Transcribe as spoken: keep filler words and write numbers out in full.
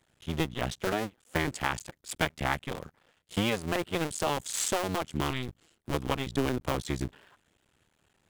he did yesterday, fantastic, spectacular. He is making himself so much money with what he's doing in the postseason.